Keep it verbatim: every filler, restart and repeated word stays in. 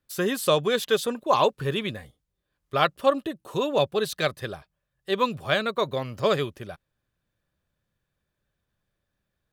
ସେହି ସବ୍‌ୱେ ଷ୍ଟେସନକୁ ଆଉ ଫେରିବି ନାହିଁ। ପ୍ଲାଟଫର୍ମଟି ଖୁବ୍ ଅପରିଷ୍କାର ଥିଲା ଏବଂ ଭୟାନକ ଗନ୍ଧ ହେଉଥିଲା।